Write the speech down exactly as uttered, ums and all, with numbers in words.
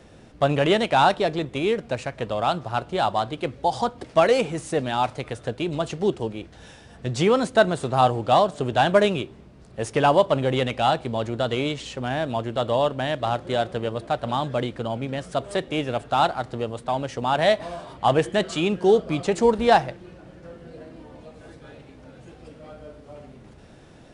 बनगड़िया ने कहा कि अगले डेढ़ दशक के दौरान भारतीय आबादी के बहुत बड़े हिस्से में आर्थिक स्थिति मजबूत होगी, जीवन स्तर में सुधार होगा और सुविधाएं बढ़ेंगी। इसके अलावा पनगड़िया ने कहा कि मौजूदा देश में मौजूदा दौर में भारतीय अर्थव्यवस्था तमाम बड़ी इकोनॉमी में सबसे तेज रफ्तार अर्थव्यवस्थाओं में शुमार है। अब इसने चीन को पीछे छोड़ दिया है।